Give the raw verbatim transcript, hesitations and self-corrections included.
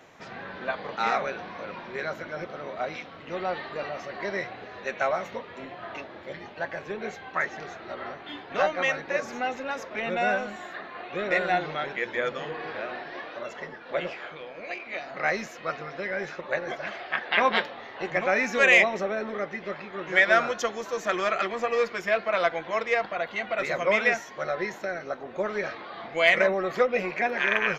La ah, bueno, bueno, pudiera ser casi, pero ahí yo la, la saqué de, de Tabasco y, y la canción es preciosa, la verdad. No la mentes pues, más las penas de del alma que te adora. Tabasqueña. Bueno, Hijo, raíz guatemalteca, dijo, bueno, está. No, encantadísimo, lo vamos a ver en un ratito aquí. Con Me da la... mucho gusto saludar. ¿Algún saludo especial para la Concordia? ¿Para quién? ¿Para Villadores, su familia? Buenavista, la Concordia. Bueno. Revolución Mexicana. Que ah,